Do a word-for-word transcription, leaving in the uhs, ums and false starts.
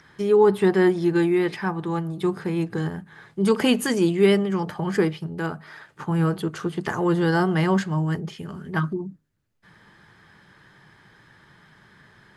我觉得一个月差不多，你就可以跟你就可以自己约那种同水平的朋友就出去打，我觉得没有什么问题了。然后